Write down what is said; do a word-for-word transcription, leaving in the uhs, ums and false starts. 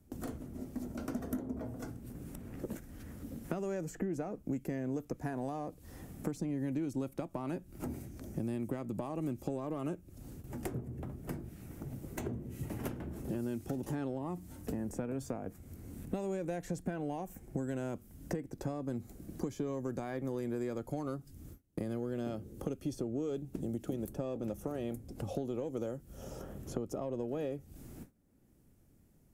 Now that we have the screws out, we can lift the panel out. First thing you're going to do is lift up on it, and then grab the bottom and pull out on it. And then pull the panel off and set it aside. Now that we have the access panel off, we're going to take the tub and push it over diagonally into the other corner. And then we're going to put a piece of wood in between the tub and the frame to hold it over there so it's out of the way.